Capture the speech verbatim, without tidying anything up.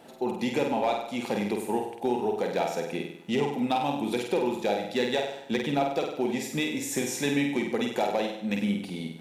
और दीगर मवाद की खरीदो फरोख्त को रोका जा सके। यह हुक्मनामा गुज़श्ता रोज जारी किया गया, लेकिन अब तक पुलिस ने इस सिलसिले में कोई बड़ी कार्रवाई नहीं की।